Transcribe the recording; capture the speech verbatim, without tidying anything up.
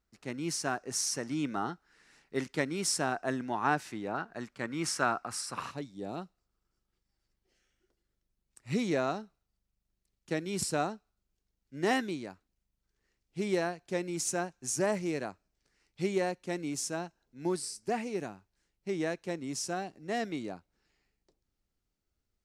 الكنيسة السليمة، الكنيسة المعافية، الكنيسة الصحية هي كنيسة نامية، هي كنيسة زاهرة، هي كنيسة مزدهرة، هي كنيسة نامية.